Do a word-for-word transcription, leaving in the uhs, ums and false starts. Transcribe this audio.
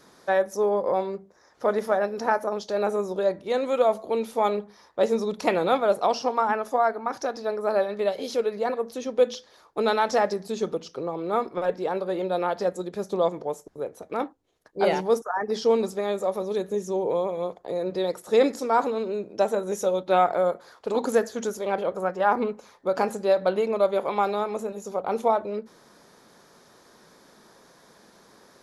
halt so ähm, vor die veränderten Tatsachen stellen, dass er so reagieren würde aufgrund von, weil ich ihn so gut kenne, ne? Weil das auch schon mal eine vorher gemacht hat, die dann gesagt hat, entweder ich oder die andere Psycho-Bitch. Und dann hat er halt die Psycho-Bitch genommen, ne? Weil die andere ihm dann halt, halt so die Pistole auf die Brust gesetzt hat, ne? Also ich Ja. wusste eigentlich schon, deswegen habe ich es auch versucht, jetzt nicht so äh, in dem Extrem zu machen und dass er sich so da äh, unter Druck gesetzt fühlt. Deswegen habe ich auch gesagt, ja, hm, kannst du dir überlegen oder wie auch immer, ne? Muss ja nicht sofort antworten.